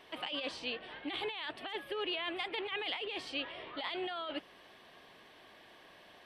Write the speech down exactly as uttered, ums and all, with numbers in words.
أي شيء، نحن أطفال سوريا بنقدر نعمل أي شيء لأنه